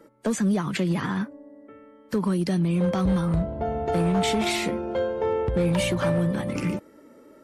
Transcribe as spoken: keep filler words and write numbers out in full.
都曾咬着牙度过一段没人帮忙、没人支持、没人嘘寒问暖的日子。